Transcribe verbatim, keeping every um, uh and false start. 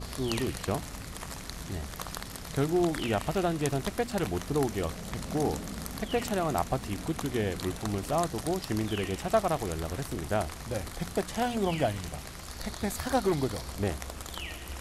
수도 있죠. 네. 결국 이 아파트 단지에선 택배차를 못 들어오게 했고, 택배 차량은 아파트 입구 쪽에 물품을 쌓아두고 주민들에게 찾아가라고 연락을 했습니다. 네, 택배 차량이 그런 게 아닙니다. 택배사가 그런 거죠. 네.